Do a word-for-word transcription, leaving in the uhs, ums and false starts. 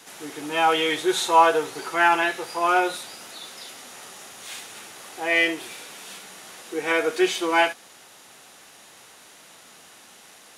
We can now use this side of the crown amplifiers, and we have additional amp